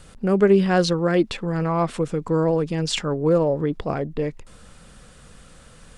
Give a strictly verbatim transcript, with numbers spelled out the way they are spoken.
"Nobody has a right to run off with a girl against her will," replied Dick.